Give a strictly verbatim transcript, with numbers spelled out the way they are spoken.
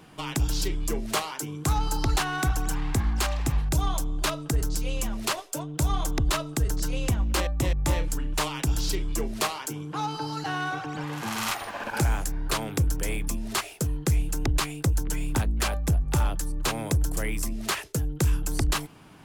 Body, shake your body. Hold up, pump up the jam, pump, pump, pump up the jam. Everybody, shake your body. Hold up. Rock on me, baby. I got the ops going crazy.